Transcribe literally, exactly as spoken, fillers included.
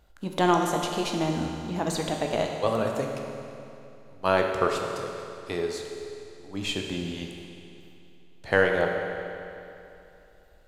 you've done all this education and you have a certificate. Well, and I think my personal take is we should be pairing up